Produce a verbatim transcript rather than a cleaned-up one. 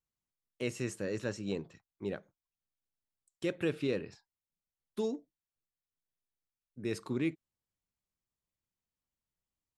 Es esta, es la siguiente. Mira, ¿qué prefieres? ¿Tú descubrir